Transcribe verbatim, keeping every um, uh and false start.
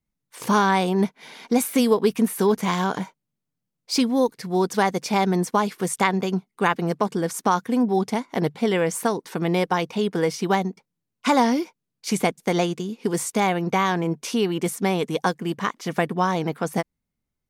Fine. Let's see what we can sort out. She walked towards where the chairman's wife was standing, grabbing a bottle of sparkling water and a pillar of salt from a nearby table as she went. Hello, she said to the lady, who was staring down in teary dismay at the ugly patch of red wine across her.